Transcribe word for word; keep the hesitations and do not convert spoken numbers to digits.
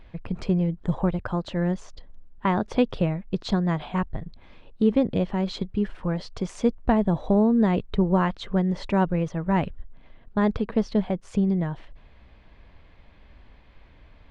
continued the horticulturist. I'll take care it shall not happen, even if I should be forced to sit by the whole night to watch when the strawberries are ripe. Monte Cristo had seen enough.